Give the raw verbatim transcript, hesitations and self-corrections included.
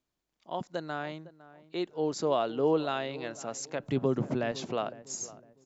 Of the nine, eight also are low-lying and susceptible to flash floods.